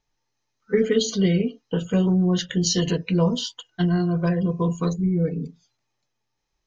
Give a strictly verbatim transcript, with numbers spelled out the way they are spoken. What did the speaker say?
Previously, the film was considered lost and unavailable for viewing.